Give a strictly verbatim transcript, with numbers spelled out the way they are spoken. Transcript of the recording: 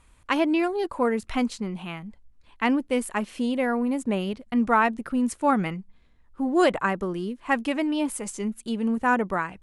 I had nearly a quarter's pension in hand, and with this I feed Arowhena's maid and bribe the Queen's foreman, who would, I believe, have given me assistance even without a bribe.